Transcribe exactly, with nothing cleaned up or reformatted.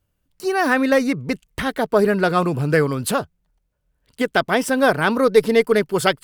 किन हामीलाई यी बित्थाका पहिरन लगाउनू भन्दै हुनुहुन्छ? के तपाईँसँग राम्रो देखिने कुनै पोसाक